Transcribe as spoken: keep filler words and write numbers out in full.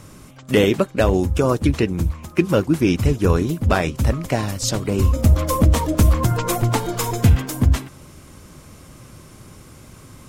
Để bắt đầu cho chương trình, kính mời quý vị theo dõi bài thánh ca sau đây.